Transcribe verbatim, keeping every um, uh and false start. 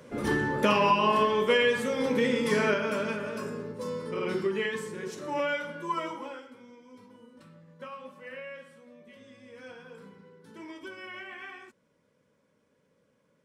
Talvez um dia reconheças quanto eu amo. Talvez um dia tu me des